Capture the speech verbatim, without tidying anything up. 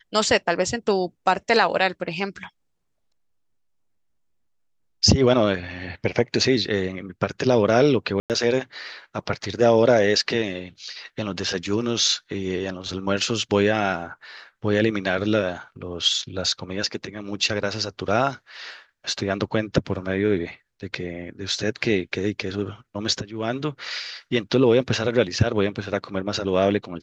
No sé, tal vez en tu parte laboral, por ejemplo. Sí, bueno, eh, perfecto, sí. eh, En mi parte laboral, lo que voy a hacer a partir de ahora es que en los desayunos y en los almuerzos voy a, voy a eliminar la- los, las comidas que tengan mucha grasa saturada. Estoy dando cuenta por medio de, de que de usted que, que, que eso no me está ayudando y entonces lo voy a empezar a realizar. Voy a empezar a comer más saludable